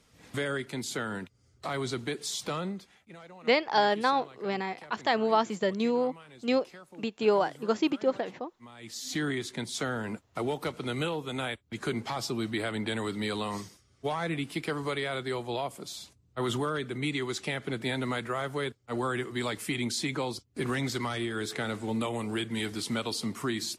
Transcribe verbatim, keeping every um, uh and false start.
Very concerned. I was a bit stunned. Then uh now when I after I move out is the new new B T O. What? You got see B T O flat before? My serious concern. I woke up in the middle of the night. He couldn't possibly be having dinner with me alone. Why did he kick everybody out of the Oval Office? I was worried the media was camping at the end of my driveway. I worried it would be like feeding seagulls. It rings in my ears, kind of, will no one rid me of this meddlesome priest?